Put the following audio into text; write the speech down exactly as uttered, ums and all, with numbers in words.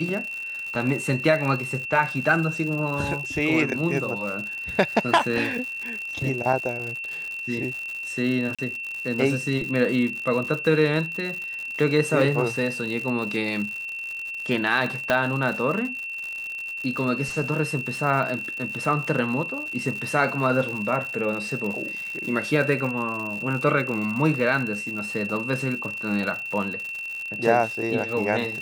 también sentía como que se estaba agitando así como, sí, como el mundo, weón. Entonces... Qué lata, weón. Sí, sí, sí, no sé. Eh, no Ey. sé si... Mira, y para contarte brevemente, creo que esa sí, vez, no pues. sé, soñé como que... Que nada, que estaba en una torre y como que esa torre se empezaba, em, empezaba un terremoto y se empezaba como a derrumbar, pero no sé, pues, oh, imagínate como una torre como muy grande, así, no sé, dos veces el Costanera, ponle. ¿Cachai? Ya, sí, y como, gigante.